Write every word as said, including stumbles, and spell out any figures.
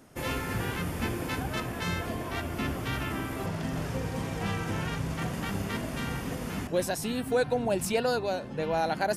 Pues así fue como el cielo de Guadalajara